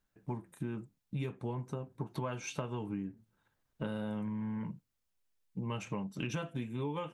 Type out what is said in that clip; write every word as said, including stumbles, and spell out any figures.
porque, e aponta, porque tu vais gostar de ouvir. Ahm, mas pronto, eu já te digo, eu agora